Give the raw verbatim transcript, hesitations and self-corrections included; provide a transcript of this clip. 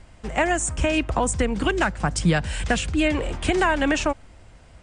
Aeroscape aus dem Gründerquartier. Da spielen Kinder eine Mischung